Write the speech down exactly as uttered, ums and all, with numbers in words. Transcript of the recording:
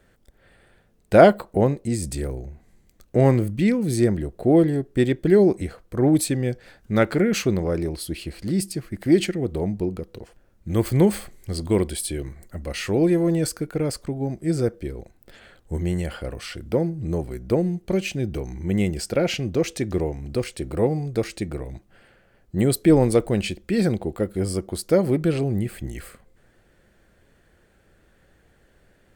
Так он и сделал. Он вбил в землю колья, переплел их прутьями, на крышу навалил сухих листьев, и к вечеру дом был готов. Нуф-Нуф с гордостью обошел его несколько раз кругом и запел. «У меня хороший дом, новый дом, прочный дом. Мне не страшен дождь и гром, дождь и гром, дождь и гром». Не успел он закончить песенку, как из-за куста выбежал Ниф-Ниф.